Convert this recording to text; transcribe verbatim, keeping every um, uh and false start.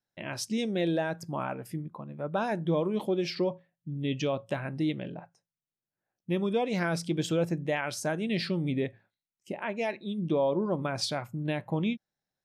اصلی ملت معرفی میکنه و بعد داروی خودش رو نجات دهنده ملت. نموداری هست که به صورت درصدی نشون میده که اگر این دارو رو مصرف نکنید